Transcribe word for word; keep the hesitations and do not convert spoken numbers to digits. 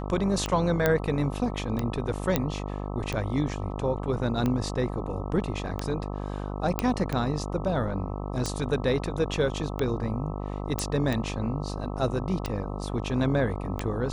putting a strong American inflection into the French, which I usually talked with an unmistakable British accent, I catechized the Baron as to the date of the church's building, its dimensions, and other details which an American tourist